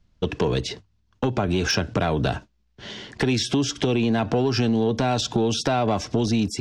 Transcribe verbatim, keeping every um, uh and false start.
Odpoveď. Opak je však pravda. Kristus, ktorý na položenú otázku ostáva v pozícii